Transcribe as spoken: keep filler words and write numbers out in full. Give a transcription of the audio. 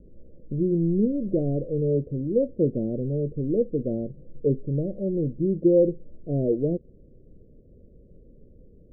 We need God in order to live for God. In order to live for God is to not only do good, uh, walk